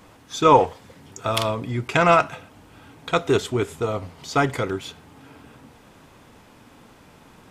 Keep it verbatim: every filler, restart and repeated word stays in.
So uh, you cannot cut this with uh, side cutters.